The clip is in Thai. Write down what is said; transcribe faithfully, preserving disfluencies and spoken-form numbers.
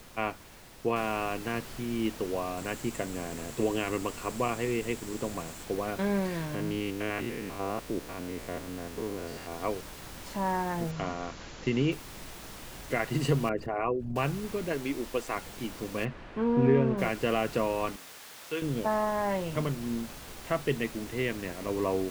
ว่าหน้าที่ตัวหน้าที่การงานนะตัวงานมันบังคับว่าให้ให้คุณนุ้ยต้องมาเพราะว่ามันมีงานที่พาผูกพันในการงานด้วยเช้าใช่ทีนี้การที่จะมาเช้ามันก็ได้มีอุปสรรคอีกถูกไหมเรื่องการจราจรซึ่งถ้ามันถ้าเป็นในกรุงเทพเนี่ยเราเรา